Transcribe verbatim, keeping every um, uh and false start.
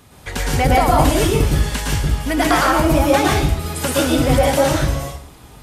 Vet du hva? Men det er noe med meg som ikke vet det.